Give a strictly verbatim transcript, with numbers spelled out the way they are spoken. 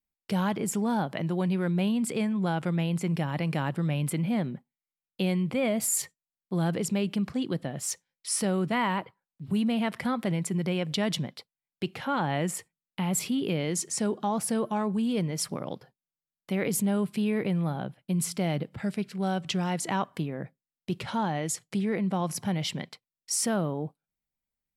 God is love, and the one who remains in love remains in God, and God remains in him. In this, love is made complete with us, so that we may have confidence in the day of judgment, because as he is, so also are we in this world. There is no fear in love. Instead, perfect love drives out fear, because fear involves punishment. So,